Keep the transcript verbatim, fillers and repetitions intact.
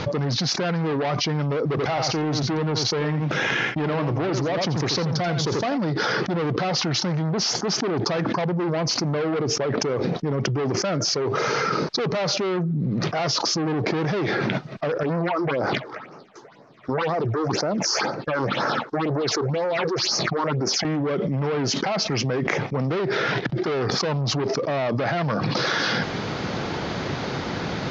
and he's just standing there watching, and the, the pastor is doing his thing, you know, and the boy's watching for some time. So finally, you know, the pastor's thinking, this this little tyke probably wants to know what it's like to, you know, to build a fence. So, so the pastor asks the little kid, hey, are, are you wanting to know how to build a fence? And the little boy said, no, I just wanted to see what noise pastors make when they hit their thumbs with uh, the hammer.